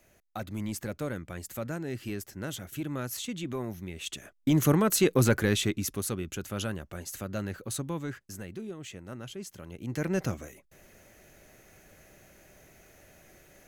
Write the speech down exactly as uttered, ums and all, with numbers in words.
Administratorem państwa danych jest nasza firma z siedzibą w mieście. Informacje o zakresie i sposobie przetwarzania państwa danych osobowych znajdują się na naszej stronie internetowej.